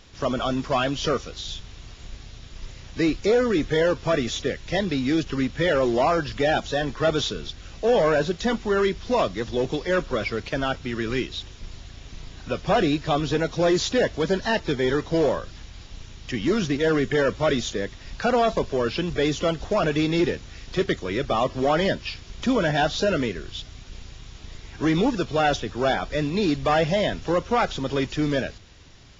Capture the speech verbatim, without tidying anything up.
from an unprimed surface. The Air Repair Putty Stick can be used to repair large gaps and crevices, or as a temporary plug if local air pressure cannot be released. The putty comes in a clay stick with an activator core. To use the Air Repair Putty Stick, cut off a portion based on quantity needed, typically about one inch, two and a half centimeters. Remove the plastic wrap and knead by hand for approximately two minutes.